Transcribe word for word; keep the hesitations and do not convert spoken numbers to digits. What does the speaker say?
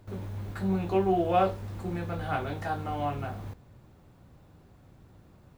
คือมึงก็รู้ว่ากูมีปัญหาเรื่องการนอนอ่ะ